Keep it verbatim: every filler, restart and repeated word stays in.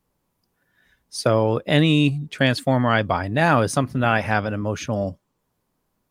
So any transformer I buy now is something that I have an emotional